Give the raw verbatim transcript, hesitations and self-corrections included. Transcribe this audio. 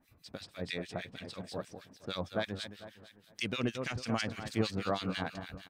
specify data type, and so forth. So that is the ability to customize which fields are on that